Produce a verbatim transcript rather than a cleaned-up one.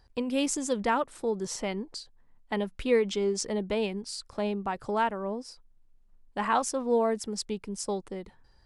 In cases of doubtful descent, and of peerages in abeyance claimed by collaterals, the House of Lords must be consulted.